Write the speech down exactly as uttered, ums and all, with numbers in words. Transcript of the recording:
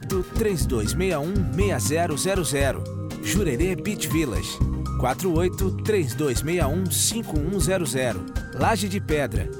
do três dois seis um, seis zero zero zero. Jurerê Beach Village, quatro oito três dois seis um, cinco um zero zero. Laje de Pedra,